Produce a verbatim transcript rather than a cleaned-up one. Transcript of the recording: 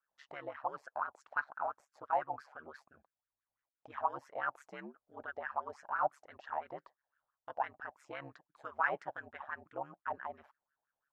Stelle Hausarzt, Facharzt zu Reibungsverlusten. Die Hausärztin oder der Hausarzt entscheidet, ob ein Patient zur weiteren Behandlung an eine